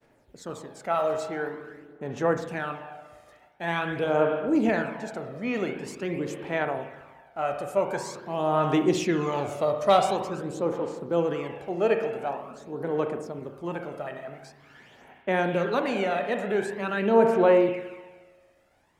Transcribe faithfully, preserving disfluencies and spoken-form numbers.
associate scholars here in Georgetown. And uh, we have just a really distinguished panel uh, to focus on the issue of uh, proselytism, social stability, and political developments. We're going to look at some of the political dynamics. And uh, let me uh, introduce, and I know it's late,